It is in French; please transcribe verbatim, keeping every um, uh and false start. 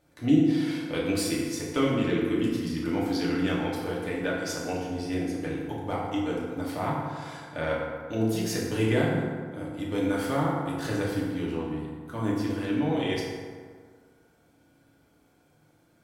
Euh, donc c'est cet homme, Bilal Kobi, qui visiblement faisait le lien entre Al-Qaïda et sa branche tunisienne, qui s'appelle Okbar Ibn Nafa. Euh, on dit que cette brigade, euh, Ibn Nafa, est très affaiblie aujourd'hui. Qu'en est-il réellement et